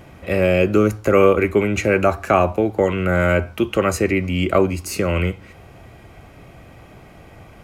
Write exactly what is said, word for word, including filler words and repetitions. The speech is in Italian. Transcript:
eh, dovettero ricominciare da capo con eh, tutta una serie di audizioni